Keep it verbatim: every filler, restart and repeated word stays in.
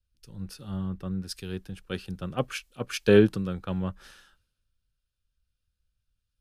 und äh, dann das Gerät entsprechend dann abst- abstellt und dann kann man